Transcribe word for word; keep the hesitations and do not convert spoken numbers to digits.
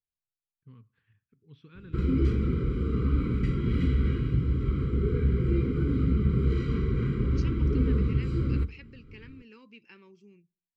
تمام. وسؤال ال مش أنا مهتمة بالكلام، أنا باحب الكلام اللي هو بيبقى موزون.